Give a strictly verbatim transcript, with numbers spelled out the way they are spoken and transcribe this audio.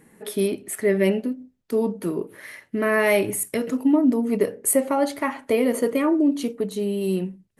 aqui escrevendo tudo, mas eu tô com uma dúvida. Você fala de carteira, você tem algum tipo de